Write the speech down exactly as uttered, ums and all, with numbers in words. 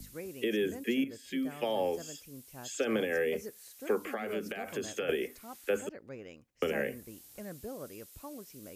It is the Sioux Falls Seminary for Private Baptist Study. That's the rating, citing the inability of policymakers